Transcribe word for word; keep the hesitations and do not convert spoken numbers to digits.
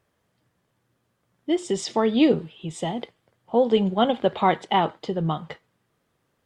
"This is for you," he said, holding one of the parts out to the monk.